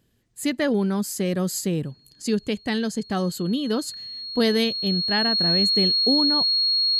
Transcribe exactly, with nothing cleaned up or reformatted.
siete uno cero cero. Si usted está en los Estados Unidos, puede entrar a través del uno